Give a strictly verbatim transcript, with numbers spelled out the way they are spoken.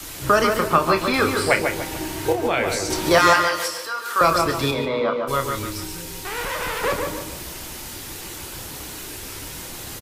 Ready for public use. Wait, wait, wait. Almost. Yeah, and it still corrupts the D N A of whoever uses it.